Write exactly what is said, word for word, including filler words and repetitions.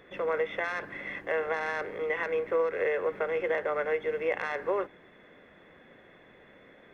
شمال شرق و همینطور استان‌هایی که در دامنه‌های جنوبی البرز